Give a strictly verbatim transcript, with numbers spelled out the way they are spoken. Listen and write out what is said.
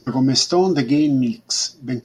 Come Stone the Game Mix, ben